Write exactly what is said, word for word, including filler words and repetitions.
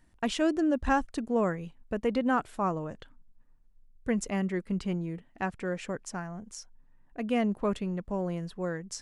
I showed them the path to glory, but they did not follow it." Prince Andrew continued, after a short silence, again quoting Napoleon's words.